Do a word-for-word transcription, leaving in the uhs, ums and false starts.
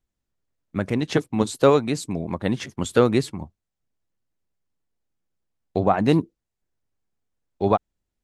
ما كانتش في مستوى جسمه، ما كانتش في مستوى جسمه. وبعدين